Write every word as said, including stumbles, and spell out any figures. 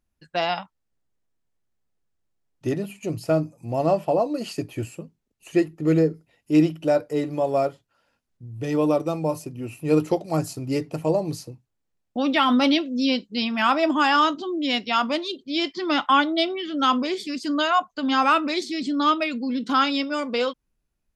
Bizde. Deniz sucum, sen manav falan mı işletiyorsun? Sürekli böyle erikler, elmalar, meyvelerden bahsediyorsun. Ya da çok mu açsın? Diyette falan mısın? Hocam ben hep diyetteyim ya. Benim hayatım diyet ya. Ben ilk diyetimi annem yüzünden beş yaşında yaptım ya. Ben beş yaşından beri gluten yemiyorum. Beyaz